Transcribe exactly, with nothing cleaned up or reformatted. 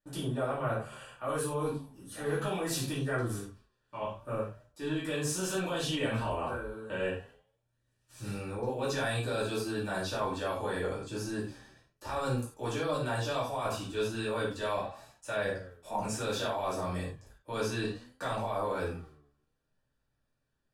订一下，他们还会说可以跟我们一起订这样子。哦，嗯，就是跟师生关系良好啦。对对对。对嗯，我我讲一个就是南校比较会的，就是他们我觉得南校的话题就是会比较在黄色笑话上面，或者是干话会很